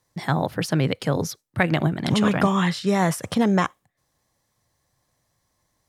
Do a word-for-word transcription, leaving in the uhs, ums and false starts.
hell for somebody that kills pregnant women and oh children. Oh my gosh, yes. I can imagine.